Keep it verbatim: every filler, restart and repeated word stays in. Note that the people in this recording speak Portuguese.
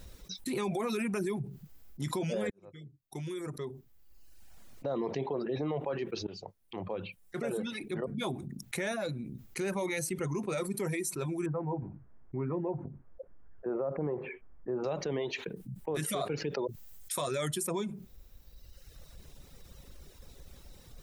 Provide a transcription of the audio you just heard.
Sim, é um bom jogador do Brasil. E comum é, europeu. Comum europeu. Não, não tem como. Ele não pode ir pra seleção. Não pode. Eu prefiro. Eu, meu, quer, quer levar alguém assim pra grupo? Leva o Vitor Reis, leva um gurizão novo. Um gurizão novo. Exatamente. Exatamente, cara. Pô, isso é perfeito agora. Tu fala, Léo Ortiz tá ruim?